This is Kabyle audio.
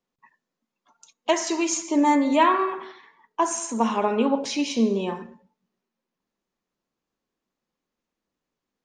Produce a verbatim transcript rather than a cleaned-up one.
Ass wis tmanya ad s-sḍehren i uqcic-nni.